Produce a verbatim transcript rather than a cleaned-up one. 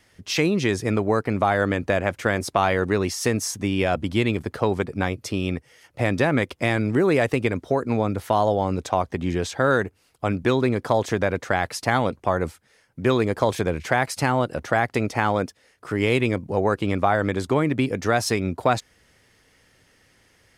changes in the work environment that have transpired really since the uh, beginning of the COVID nineteen pandemic. And really, I think an important one to follow on the talk that you just heard on building a culture that attracts talent. Part of building a culture that attracts talent, attracting talent, creating a, a working environment is going to be addressing questions